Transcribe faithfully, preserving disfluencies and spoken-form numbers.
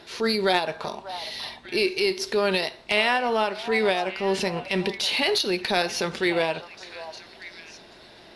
free radical. It's going to add a lot of free radicals and, and potentially cause some free radicals